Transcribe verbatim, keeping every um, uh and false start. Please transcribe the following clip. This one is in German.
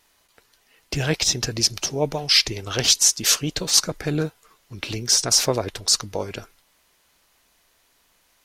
Direkt hinter diesem Torbau stehen rechts die Friedhofskapelle und links das Verwaltungsgebäude.